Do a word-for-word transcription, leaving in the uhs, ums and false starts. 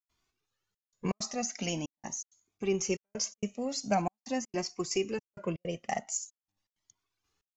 Mostres clíniques: principals tipus de mostres i les possibles peculiaritats.